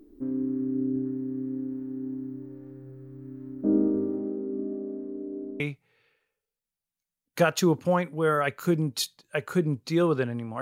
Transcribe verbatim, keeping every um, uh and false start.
Got to a point where I couldn't I couldn't deal with it anymore.